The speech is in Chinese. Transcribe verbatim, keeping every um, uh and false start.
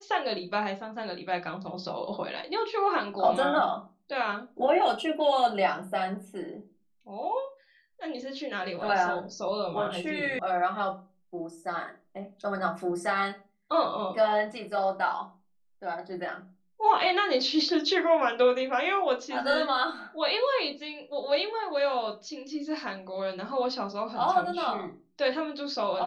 上个礼拜还上上个礼拜刚从首尔回来。你有去过韩国吗？哦，真的哦？对啊，我有去过两三次。哦，那你是去哪里玩？对啊，首首尔吗？我去呃，然后还有釜山，哎，中文讲釜山，嗯嗯，跟济州岛，对啊，就这样。哇，哎，那你其实去过蛮多地方，因为我其啊，真的实吗？我因为已经我我因为我有亲戚是韩国人，然后我小时候很哦，常真的哦。去，对他们住首尔，